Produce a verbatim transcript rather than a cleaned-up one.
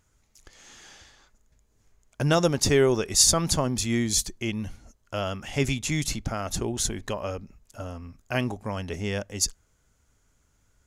Another material that is sometimes used in um, heavy duty power tools, so we've got a um, angle grinder here, is